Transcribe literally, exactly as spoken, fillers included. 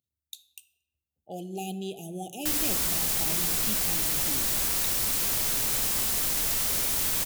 Ọ̀la ni àwọn I N E C máa parí kíka ìbò.